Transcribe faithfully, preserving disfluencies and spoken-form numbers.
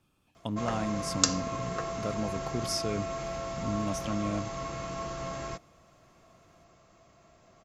Online są darmowe kursy na stronie